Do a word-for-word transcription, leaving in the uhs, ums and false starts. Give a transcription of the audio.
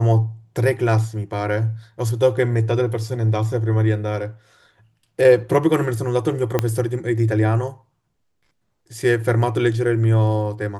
Avevamo tre classi, mi pare. Ho aspettato che metà delle persone andasse prima di andare. E proprio quando me ne sono andato il mio professore di, di italiano si è fermato a leggere il mio tema.